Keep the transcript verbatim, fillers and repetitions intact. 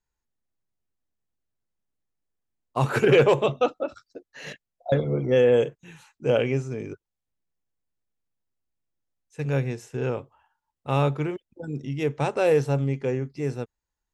아, 그래요? 아이고, 예. 네, 알겠습니다. 생각했어요. 아, 그러면 이게 바다에 삽니까? 육지에 삽니까?